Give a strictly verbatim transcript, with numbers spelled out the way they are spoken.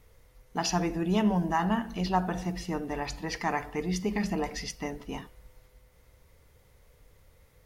La sabiduría mundana es la percepción de las tres características de la existencia.